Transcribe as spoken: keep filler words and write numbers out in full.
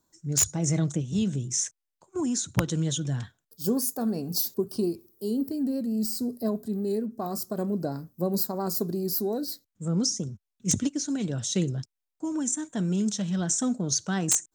Meus pais eram terríveis. Como isso pode me ajudar? Justamente, porque entender isso é o primeiro passo para mudar. Vamos falar sobre isso hoje? Vamos sim. Explique isso melhor, Sheila. Como exatamente a relação com os pais